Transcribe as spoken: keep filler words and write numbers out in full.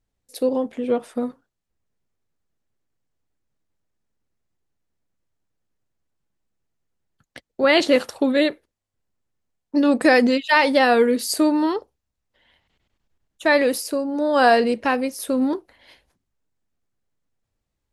Restaurant plusieurs fois. Ouais, je l'ai retrouvé. Donc euh, déjà, il y a euh, le saumon. Tu vois, le saumon, euh, les pavés de saumon.